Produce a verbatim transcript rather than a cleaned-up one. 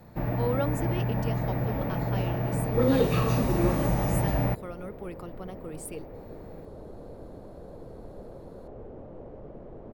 ঔৰংজেবে এতিয়া সকলো আশা এৰি দিছিল আৰু পশ্চাদপসৰণৰ পৰিকল্পনা কৰিছিল।